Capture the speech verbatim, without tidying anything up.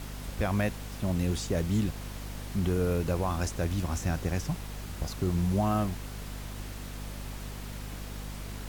permettre, si on est aussi habile, de, d'avoir un reste à vivre assez intéressant. Parce que moins